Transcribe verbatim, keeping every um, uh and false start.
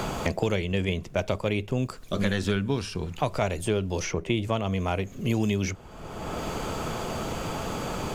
Korai növényt betakarítunk. Akár egy zöld borsót? Akár egy zöld borsót, így van, ami már június